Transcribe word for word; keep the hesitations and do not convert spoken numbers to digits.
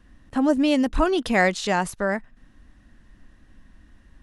Come with me in the pony carriage, Jasper.